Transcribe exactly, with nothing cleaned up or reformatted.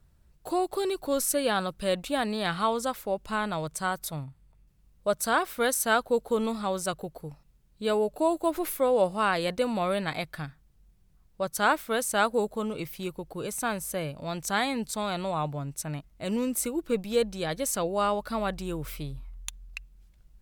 Kooko ne koosɛ yɛ anɔpa aduane a Hausafoɔ paa na wɔtaa tɔn. Wɔtaa frɛ saa kooko no Hausa koko. Yɛwɔ kooko foforɔ wɔ hɔ a yɛde mmɔre na ɛka. Wɔtaa frɛ saa kooko no efie koko esiane sɛ wɔntaa ntɔn ɛno wɔ abɔntene. Ɛno nti wopɛ bi adi a gye sɛ wo ara woka w'adeɛ wɔ fie.